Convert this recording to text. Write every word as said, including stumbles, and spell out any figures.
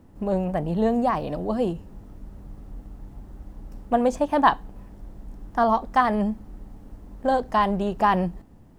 มึงแต่นี่เรื่องใหญ่นะเว้ยมันไม่ใช่แค่แบบทะเลาะกันเลิกกันดีกัน